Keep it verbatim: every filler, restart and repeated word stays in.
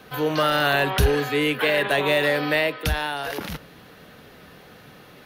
Fumar, tú sí que te quieres mezclar.